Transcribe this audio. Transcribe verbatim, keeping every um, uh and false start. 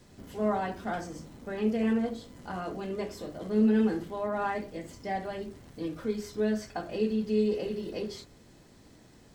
Fluoride causes brain damage. Uh, when mixed with aluminum and fluoride, it's deadly. The increased risk of A D D, A D H D,